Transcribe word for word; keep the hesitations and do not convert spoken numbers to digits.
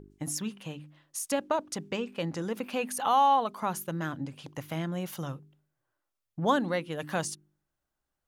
and Sweet Cake step up to bake and deliver cakes all across the mountain to keep the family afloat. One regular customer